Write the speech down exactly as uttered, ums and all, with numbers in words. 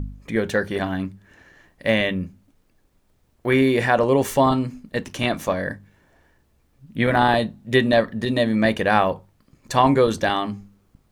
to go turkey hunting. And we had a little fun at the campfire. You and I didn't ever, didn't even make it out. Tom goes down.